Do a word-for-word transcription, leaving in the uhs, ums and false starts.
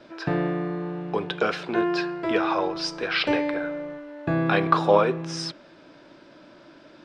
und öffnet ihr Haus der Schnecke. Ein Kreuz